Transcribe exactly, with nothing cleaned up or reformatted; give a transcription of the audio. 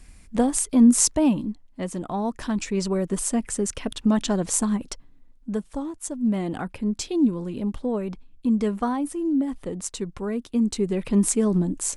Thus, in Spain, as in all countries where the sex is kept much out of sight, the thoughts of men are continually employed in devising methods to break into their concealments.